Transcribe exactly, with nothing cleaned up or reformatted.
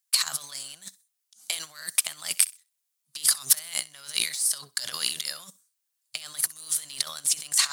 have a lane and work and like be confident and know that you're so good at what you do and like move the needle and see things